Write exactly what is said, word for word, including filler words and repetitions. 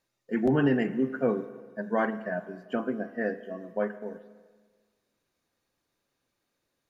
A woman in a blue coat and riding cap is jumping a hedge on a white horse.